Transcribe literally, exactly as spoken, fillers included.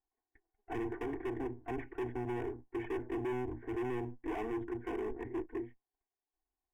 Eine gleichzeitig ansprechende Beschäftigung verringert die Armutsgefährdung erheblich.